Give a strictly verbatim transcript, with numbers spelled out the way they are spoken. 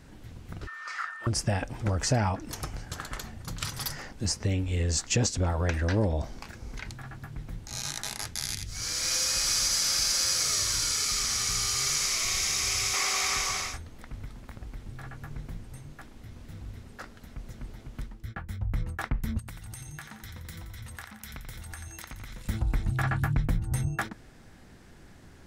Once that works out, this thing is just about ready to roll.